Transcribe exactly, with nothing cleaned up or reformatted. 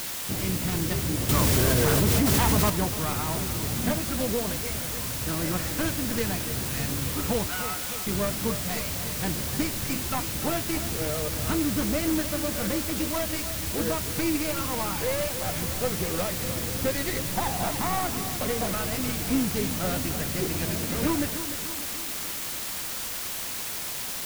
Incandescent glow. Which you have above your brow. Veritable warning. So you're certain to be elected, and of course, you work good pay. And this is not worth it. Hundreds of men, Mister Wilson, they think it's worth it. Would not be here otherwise. You're right. But it is hard. Hard. But it's about any easy person to getting a little